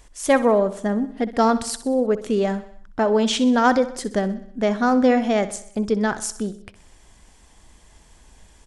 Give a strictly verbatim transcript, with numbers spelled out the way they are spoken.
Several of them had gone to school with Thea, but when she nodded to them, they hung their heads and did not speak.